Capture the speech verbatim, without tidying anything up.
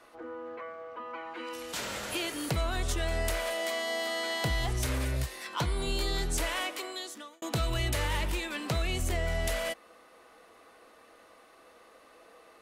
Hidden fortress, I'm the attack and there's no going back. Hearing voices.